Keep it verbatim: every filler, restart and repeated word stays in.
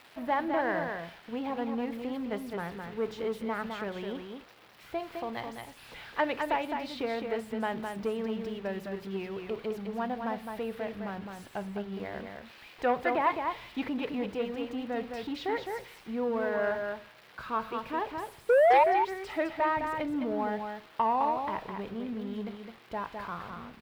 November, we have a new theme this month, which is naturally thankfulness. I'm excited to share this month's daily devos with you. It is one of my favorite months of the year. Don't forget, you can get your daily devo t-shirts, your coffee cups, stickers, tote bags, and more, all at whitney mead dot com.